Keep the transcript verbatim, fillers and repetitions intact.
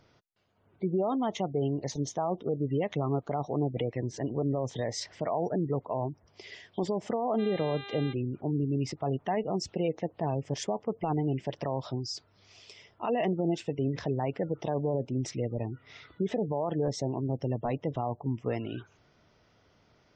Die W A Nachabeng is ontstel oor die weeklange kragonderbrekings in Oondalsrus, veral in blok A. Ons wil vra in die raad indien om die munisipaliteit aanspreeklik te hou vir swak beplanning en vertragings. Alle inwoners verdien gelyke betroubare dienslewering, nie verwaarlosing omdat hulle buite welkom woon nie.